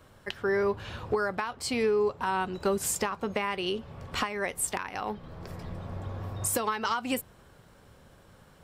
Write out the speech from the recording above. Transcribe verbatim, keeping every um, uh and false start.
Our crew, we're about to um, go stop a baddie, pirate style. So I'm obviously